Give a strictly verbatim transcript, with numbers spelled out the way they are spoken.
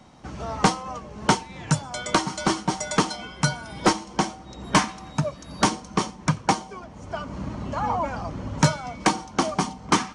Stop. No.